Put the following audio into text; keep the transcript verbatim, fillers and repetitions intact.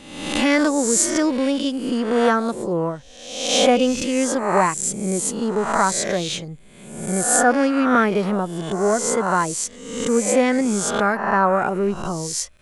Candle was still blinking feebly on the floor, shedding tears of wax in its feeble prostration, and it suddenly reminded him of the dwarf's advice to examine his dark bower of repose.